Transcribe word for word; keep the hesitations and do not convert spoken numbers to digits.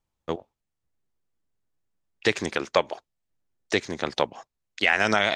تكنيكال طبعا. تكنيكال طبعا. يعني انا